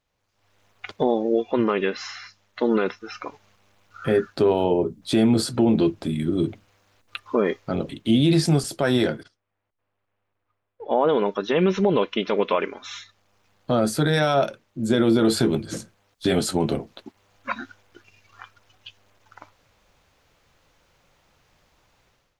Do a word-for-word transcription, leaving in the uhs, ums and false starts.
ああ、わかんないです。どんなやつですか？えっと、ジェームス・ボンドっていう、はい。あの、イイギリスのスパイ映画です。ああ、でもなんかジェームズ・ボンドは聞いたことあります。まあ、それやゼロゼロセブンです。ジェームス・ボンドのこと。